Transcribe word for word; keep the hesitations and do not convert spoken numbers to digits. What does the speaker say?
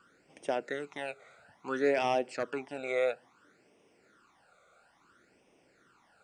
चाहते हैं कि मुझे आज शॉपिंग के लिए